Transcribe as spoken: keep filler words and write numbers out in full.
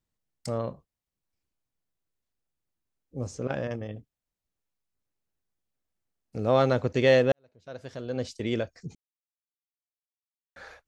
اه. بس لا يعني، اللي هو انا كنت جاي بالك مش عارف ايه، خلينا اشتري لك.